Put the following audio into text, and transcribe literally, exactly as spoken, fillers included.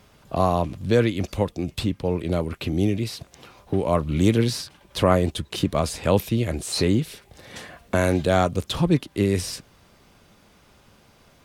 um, very important people in our communities who are leaders trying to keep us healthy and safe. And uh, the topic is